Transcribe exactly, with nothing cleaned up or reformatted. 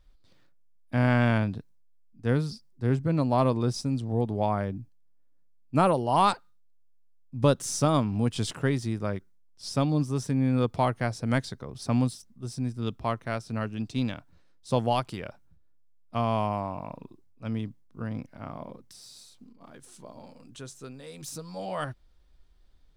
And there's there's been a lot of listens worldwide. Not a lot, but some, which is crazy. Like, someone's listening to the podcast in Mexico. Someone's listening to the podcast in Argentina, Slovakia. Uh, let me bring out my phone just to name some more.